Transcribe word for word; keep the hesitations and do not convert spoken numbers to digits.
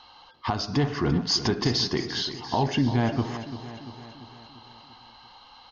has different statistics, altering their performance.